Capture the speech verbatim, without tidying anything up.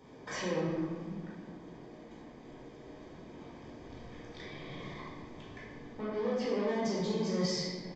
crayon. When we look through the lens of Jesus,